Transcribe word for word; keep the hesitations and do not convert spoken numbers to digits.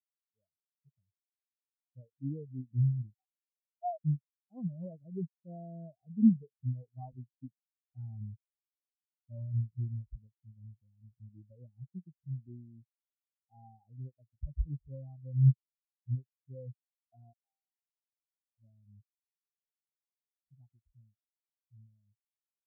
Yeah. Okay. But we will be doing. Um, I don't know. Like I just uh, I didn't get to know why we keep um going and doing the predictions on the ground maybe, but yeah, I think it's gonna be uh I get like the Plus forty-four album mixed with uh um Happy Pink in there.